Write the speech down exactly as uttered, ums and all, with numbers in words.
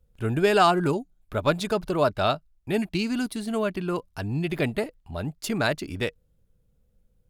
రెండువేల ఆరులో ప్రపంచ కప్ తరువాత నేను టీవీలో చూసిన వాటిల్లో అన్నిటికంటే మంచి మ్యాచ్ ఇదే.